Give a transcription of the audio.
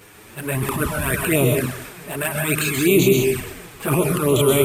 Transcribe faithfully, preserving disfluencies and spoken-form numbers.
and then clip back in, and that makes it easy to hook those right